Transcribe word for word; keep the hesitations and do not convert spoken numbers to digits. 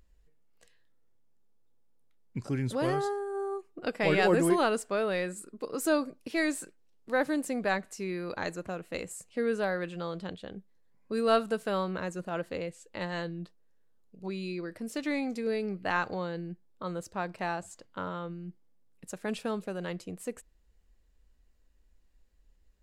Including spoilers? Well, okay, or, yeah, or there's we... a lot of spoilers. So here's, referencing back to Eyes Without a Face, here was our original intention. We love the film Eyes Without a Face, and we were considering doing that one on this podcast. Um, it's a French film for the nineteen sixties.